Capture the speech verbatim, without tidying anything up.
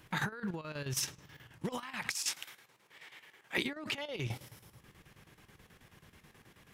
I heard was, relax, you're okay.